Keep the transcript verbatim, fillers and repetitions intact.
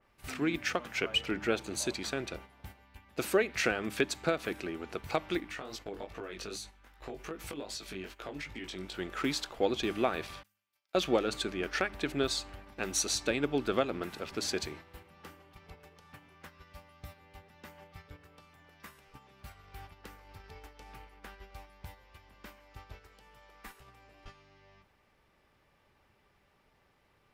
three truck trips through Dresden city centre. The freight tram fits perfectly with the public transport operator's corporate philosophy of contributing to increased quality of life, as well as to the attractiveness and sustainable development of the city.